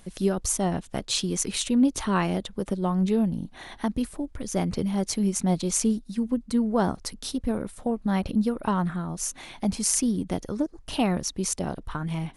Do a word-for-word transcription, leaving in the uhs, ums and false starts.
If you observe that she is extremely tired with a long journey, and before presenting her to His Majesty, you would do well to keep her a fortnight in your own house, and to see that a little care is bestowed upon her.